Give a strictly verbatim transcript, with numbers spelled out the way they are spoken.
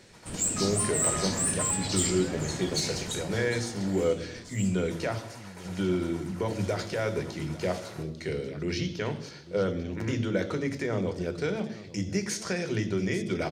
Donc, euh, par exemple, une cartouche de jeu qu'on mettrait dans sa Super N E S ou euh, une carte de borne d'arcade qui est une carte donc euh, logique, hein, euh, et de la connecter à un ordinateur et d'extraire les données, de la